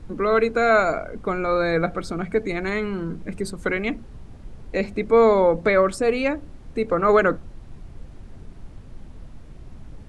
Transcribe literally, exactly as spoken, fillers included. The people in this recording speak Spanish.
ejemplo, ahorita con lo de las personas que tienen esquizofrenia, es tipo, peor sería, tipo, no, bueno,